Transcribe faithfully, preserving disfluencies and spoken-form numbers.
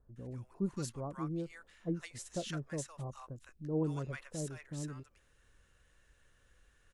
You know, when Kuzma brought me here, I used to shut myself up that no one might have decided to sound me.